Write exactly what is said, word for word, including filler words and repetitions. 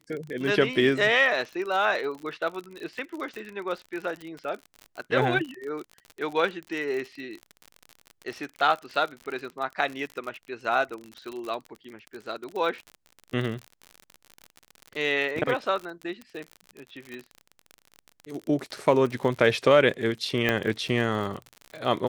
Ele não, não tinha nem, peso. É, sei lá, eu gostava do, eu sempre gostei de negócio pesadinho, sabe? Até uhum. hoje, eu, eu gosto de ter esse, esse tato, sabe? Por exemplo, uma caneta mais pesada, um celular um pouquinho mais pesado, eu gosto. Uhum. É, é engraçado, né? Desde sempre eu tive isso. O que tu falou de contar a história, eu tinha, eu tinha